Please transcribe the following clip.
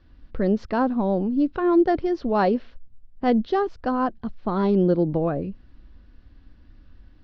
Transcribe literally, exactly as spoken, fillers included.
Prince got home, he found that his wife had just got a fine little boy.